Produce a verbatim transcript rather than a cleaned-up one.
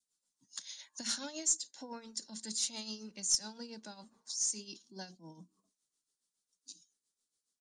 The highest point of the chain is only above sea level.